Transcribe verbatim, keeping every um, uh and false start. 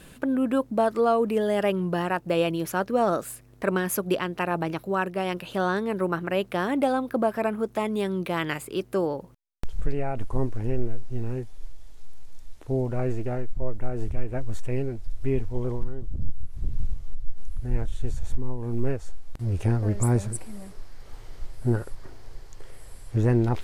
penduduk Butlow di lereng barat daya New South Wales, termasuk di antara banyak warga yang kehilangan rumah mereka dalam kebakaran hutan yang ganas itu. It's pretty hard to comprehend that, you know, four days ago, five days ago, that was standing, beautiful little room. Now it's just a smouldering mess. You can't replace it. No. Is that enough